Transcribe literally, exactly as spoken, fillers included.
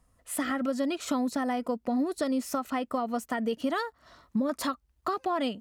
सार्वजनिक शौचालयको पहुँच अनि सफाइको अवस्था देखेर म छक्क परेँ।